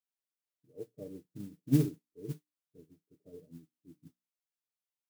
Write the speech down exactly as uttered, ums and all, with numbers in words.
Die Aufgabe ist ziemlich schwierig, gell? Der sich Türkei angetreten.